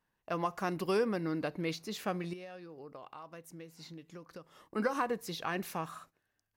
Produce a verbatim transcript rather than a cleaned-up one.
Ja, man kann träumen und das möchte sich familiär oder arbeitsmäßig nicht lockter. Und da hat es sich einfach